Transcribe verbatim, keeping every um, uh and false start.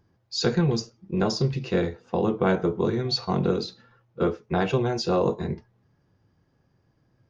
Second was Nelson Piquet, followed by the Williams-Hondas of Nigel Mansell and